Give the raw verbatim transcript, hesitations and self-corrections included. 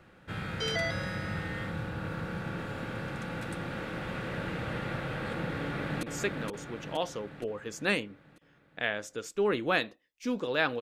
Signals which also bore his name. As the story went, Zhuge Liang